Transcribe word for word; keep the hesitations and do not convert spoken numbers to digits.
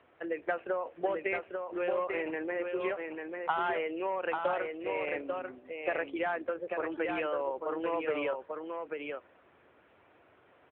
del claustro vote luego en el mes de julio a el nuevo rector, el nuevo rector que regirá entonces por un periodo, por un nuevo periodo, por un nuevo periodo.